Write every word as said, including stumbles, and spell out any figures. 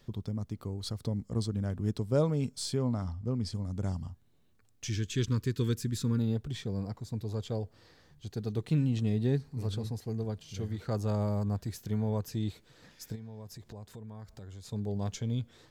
Touto tematikou sa v tom rozhodne nájdu. Je to veľmi silná, veľmi silná dráma. Čiže tiež na tieto veci by som ani neprišiel, len ako som to začal, že teda do kin nič nejde, mm-hmm. začal som sledovať, čo vychádza na tých streamovacích, streamovacích platformách, takže som bol nadšený.